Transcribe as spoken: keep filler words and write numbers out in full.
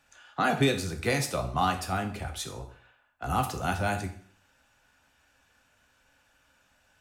I appeared as a guest on My Time Capsule, and after that I had to